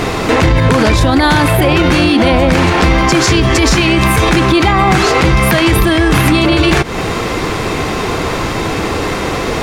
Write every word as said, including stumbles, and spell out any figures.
Ulaş ona sevgiyle, çeşit çeşit fikirler, sayısız yenilik.